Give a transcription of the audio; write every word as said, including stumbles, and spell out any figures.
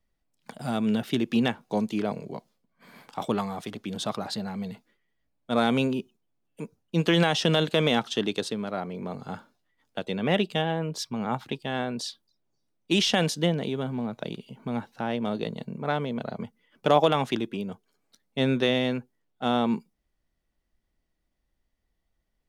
um, na Filipina. Konti lang. Ako lang nga Filipino sa klase namin eh. Maraming international kami actually kasi maraming mga Latin Americans, mga Africans, Asians din na iba, mga Thai, mga Thai, mga ganyan. Marami, marami. Pero ako lang ang Filipino. And then, um,